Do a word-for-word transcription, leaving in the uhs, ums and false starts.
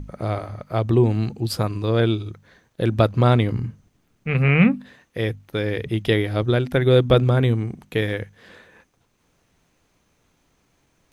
a, a Bloom usando el, el Batmanium. Uh-huh. Este, y quería hablarte algo del Batmanium, que